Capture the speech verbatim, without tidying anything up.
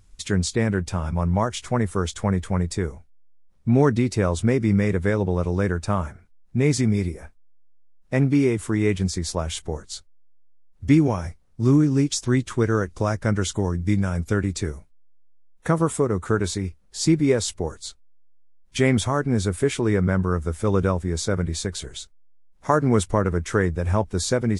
Eastern Standard Time on March twenty-first, twenty twenty-two. More details may be made available at a later time. Nazi Media. N B A Free Agency slash Sports. B Y, Louis Leach three Twitter at Clack underscore B nine thirty-two. Cover photo courtesy, C B S Sports. James Harden is officially a member of the Philadelphia seventy-sixers. Harden was part of a trade that helped the seventy-sixers